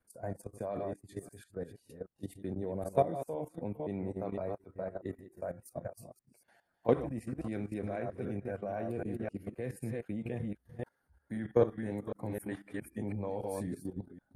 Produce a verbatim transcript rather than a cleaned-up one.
ein sozialethisches Gespräch. Ich bin Jonas Hausdorf und bin Mitarbeiter bei Ethik zweiundzwanzig. Heute diskutieren wir weiter in der Reihe über die vergessenen Kriege, über den Konflikt in Nordsyrien.